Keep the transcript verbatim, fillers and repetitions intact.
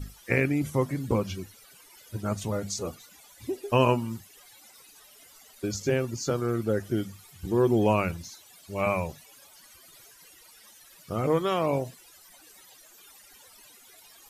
any fucking budget, and that's why it sucks. um, they stand at the center that could blur the lines. Wow. I don't know.